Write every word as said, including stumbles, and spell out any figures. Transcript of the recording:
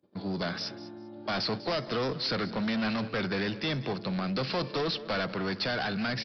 Judas. Paso cuatro. Se recomienda no perder el tiempo tomando fotos para aprovechar al máximo